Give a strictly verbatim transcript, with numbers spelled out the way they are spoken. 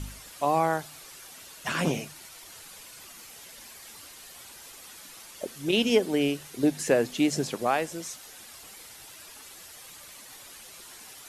are dying. Immediately, Luke says, Jesus arises.